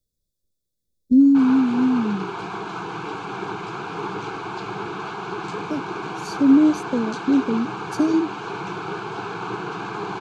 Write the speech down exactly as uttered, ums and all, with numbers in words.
うんうんうん。あ、しました。なんか、いぜん